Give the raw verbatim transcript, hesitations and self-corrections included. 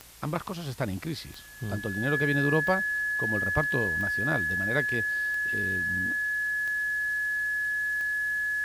ambas cosas están en crisis, mm. tanto el dinero que viene de Europa como el reparto nacional, de manera que eh,